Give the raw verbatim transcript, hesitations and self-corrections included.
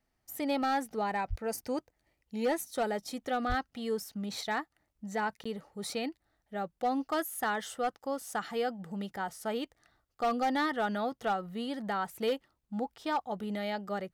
सिनेमाजद्वारा प्रस्तुत यस चलचित्रमा पीयूष मिश्रा, जाकिर हुसेन र पङ्कज सारस्वतको सहायक भूमिकासहित कङ्गना रनौत र वीर दासले मुख्य अभिनय गरेका